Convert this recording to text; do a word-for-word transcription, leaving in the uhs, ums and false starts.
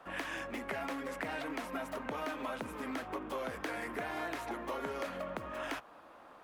Никому не скажем, но с нас с тобой можно снимать побои. Доигрались с любовью.